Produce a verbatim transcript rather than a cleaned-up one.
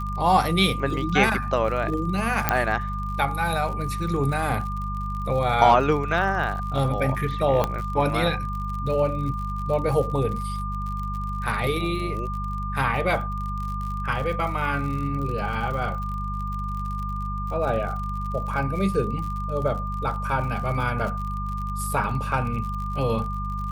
อ๋อไอ้นี่มันมีเกมคริปโตด้วยลูน่าอะไรนะจำได้แล้วมันชื่อลูน่าตัวอ๋อลูน่าเออมันเป็นคริปโตตัวนี้แหละโดนโดนไปหกหมื่นหายหายแบบหายไปประมาณเหลือแบบเท่าไหร่อ่ะหกพันก็ไม่ถึงเออแบบหลักพันอ่ะประมาณแบบสามพันเออ